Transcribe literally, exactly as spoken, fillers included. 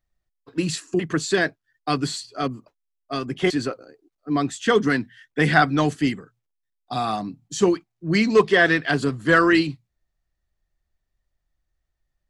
at least forty percent of the, of, of the cases amongst children, they have no fever. Um, so we look at it as a very